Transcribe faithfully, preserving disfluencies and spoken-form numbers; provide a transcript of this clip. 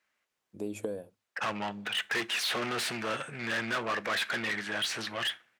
Değişiyor yani. Tamamdır. Peki sonrasında ne, ne var? Başka ne egzersiz var?